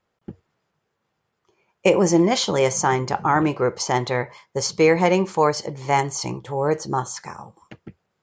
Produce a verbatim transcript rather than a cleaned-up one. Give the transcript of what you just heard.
It was initially assigned to Army Group Center, the spearheading force advancing towards Moscow.